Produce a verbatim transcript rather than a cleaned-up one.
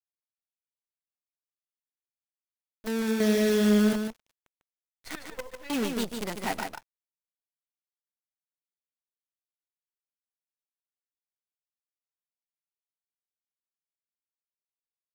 嗯，差不多开云地区的菜吧。